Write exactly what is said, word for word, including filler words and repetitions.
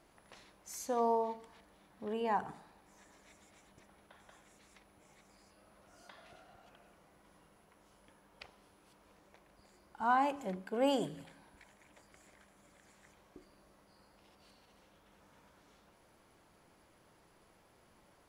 So, Ria. I agree.